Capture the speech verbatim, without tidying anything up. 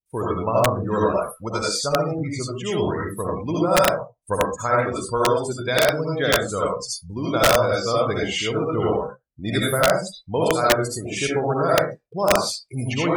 for the love of your life with a stunning piece of jewelry from Blue Nile. From timeless pearls to dazzling gemstones, Blue Nile has something she'll adore. Need it fast? Most items can ship overnight. Plus, enjoy